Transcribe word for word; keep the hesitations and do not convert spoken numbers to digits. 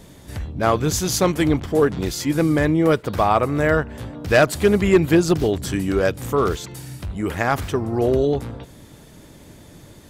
Now this is something important. You see the menu at the bottom there? That's going to be invisible to you at first. You have to roll